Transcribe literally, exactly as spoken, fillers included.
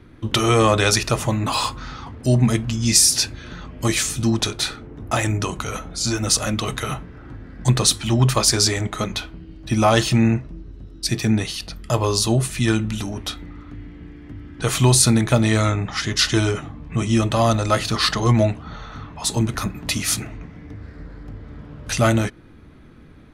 Der, der sich davon nach oben ergießt, euch flutet. Eindrücke, Sinneseindrücke. Und das Blut, was ihr sehen könnt. Die Leichen seht ihr nicht, aber so viel Blut. Der Fluss in den Kanälen steht still, nur hier und da eine leichte Strömung aus unbekannten Tiefen. Kleine